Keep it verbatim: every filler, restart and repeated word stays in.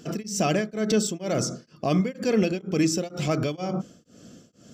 रात्री साडे अकराच्या सुमारास आंबेडकर नगर परिसरात हा गवा